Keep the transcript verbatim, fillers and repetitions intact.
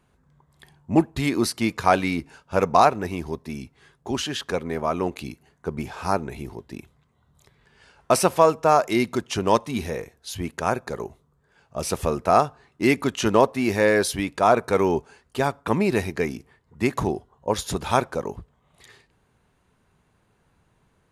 मुट्ठी उसकी खाली हर बार नहीं होती, कोशिश करने वालों की कभी हार नहीं होती। असफलता एक चुनौती है, स्वीकार करो। असफलता एक चुनौती है, स्वीकार करो। क्या कमी रह गई देखो और सुधार करो।